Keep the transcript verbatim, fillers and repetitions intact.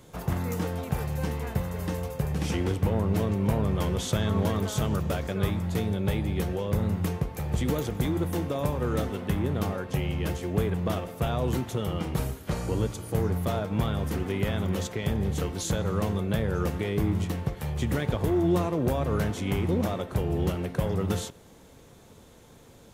She was born one morning on the San Juan summer back in eighteen eighty-one. She was a beautiful daughter of the D N R G, and she weighed about a thousand ton. Well, it's a forty-five mile through the Animas Canyon, so they set her on the narrow gauge. She drank a whole lot of water and she ate a lot of coal, and they called her the